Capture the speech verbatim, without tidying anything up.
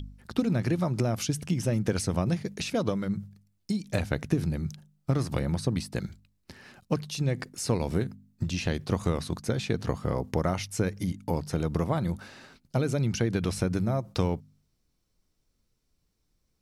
który nagrywam dla wszystkich zainteresowanych świadomym i efektywnym rozwojem osobistym. Odcinek solowy, dzisiaj trochę o sukcesie, trochę o porażce i o celebrowaniu, ale zanim przejdę do sedna, to